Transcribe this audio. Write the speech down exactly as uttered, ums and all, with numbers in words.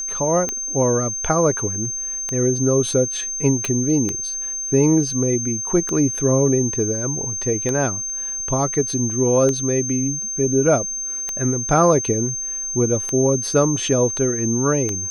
cart or a palanquin, there is no such inconvenience. Things may be quickly thrown into them or taken out. Pockets and drawers may be fitted up, and the palanquin would afford some shelter in rain.